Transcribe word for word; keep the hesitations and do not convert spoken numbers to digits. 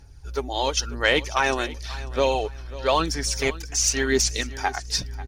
demolished Rag Island, though dwellings escaped serious impact.